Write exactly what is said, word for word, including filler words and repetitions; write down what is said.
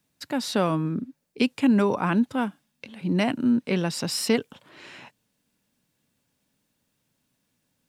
mennesker, som ikke kan nå andre, eller hinanden, eller sig selv.